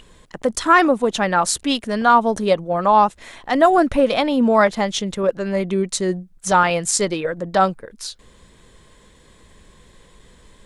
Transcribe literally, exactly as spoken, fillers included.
At the time of which I now speak, the novelty had worn off, and no one paid any more attention to it than they do to Zion City or the Dunkards.